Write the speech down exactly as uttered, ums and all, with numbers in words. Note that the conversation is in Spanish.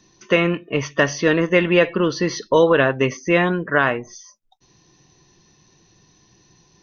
Existen estaciones del Vía Crucis obra de Sean Rice.